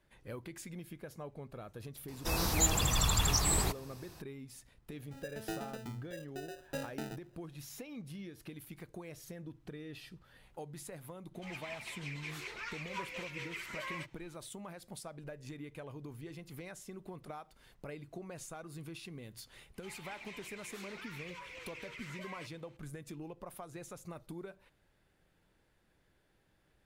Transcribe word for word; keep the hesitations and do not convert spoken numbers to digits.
É, o que, que significa assinar o contrato? A gente fez o leilão na B três, teve interessado, ganhou, aí depois de cem dias que ele fica conhecendo o trecho, observando como vai assumir, tomando as providências para que a empresa assuma a responsabilidade de gerir aquela rodovia, a gente vem e assina o contrato para ele começar os investimentos. Então isso vai acontecer na semana que vem. Estou até pedindo uma agenda ao presidente Lula para fazer essa assinatura